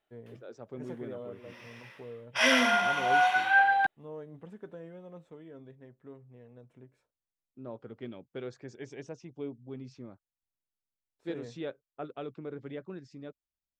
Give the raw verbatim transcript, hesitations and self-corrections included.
Sí. Esa, esa fue muy buena. Verla, no, no pude ver. Ah, no la viste. No, me parece que también no la han subido en Disney Plus ni en Netflix. No, creo que no, pero es que es, es- esa sí fue buenísima. Pero Sí, sí, a, a- a lo que me refería con el cine